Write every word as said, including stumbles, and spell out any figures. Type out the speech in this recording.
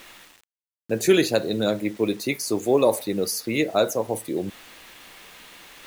Natürlich hat Energiepolitik sowohl auf die Industrie als auch auf die Umwelt.